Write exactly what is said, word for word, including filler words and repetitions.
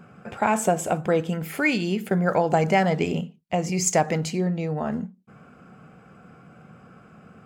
the process of breaking free from your old identity as you step into your new one.